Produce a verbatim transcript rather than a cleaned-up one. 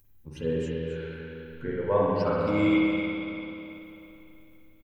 Entonces, ¿qué vamos aquí?